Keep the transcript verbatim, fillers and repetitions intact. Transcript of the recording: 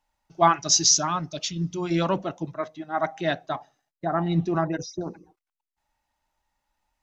cinquanta, sessanta, cento euro per comprarti una racchetta, chiaramente una versione.